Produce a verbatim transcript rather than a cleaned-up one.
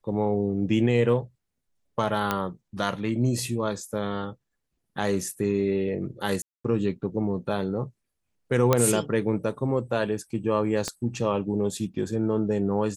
como un dinero para darle inicio a esta, a este, a este proyecto como tal, ¿no? Pero bueno, la Sí. pregunta como tal es que yo había escuchado algunos sitios en donde no es